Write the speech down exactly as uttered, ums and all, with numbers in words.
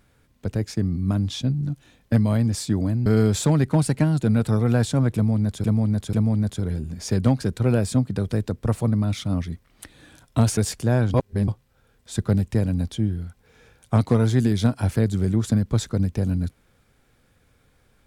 peut-être que c'est Mansion, M A N S I O N, euh, sont les conséquences de notre relation avec le monde, natu- le monde, natu- le monde naturel. C'est donc cette relation qui doit être profondément changée. En ce recyclage, ben, se connecter à la nature. Encourager les gens à faire du vélo, ce n'est pas se connecter à la nature.